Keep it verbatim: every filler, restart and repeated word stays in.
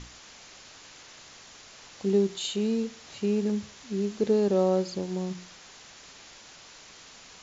включи фильм игры разума